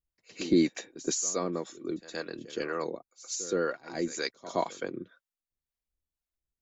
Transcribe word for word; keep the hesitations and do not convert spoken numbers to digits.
Keith is the son of Lieutenant General Sir Isaac Coffin.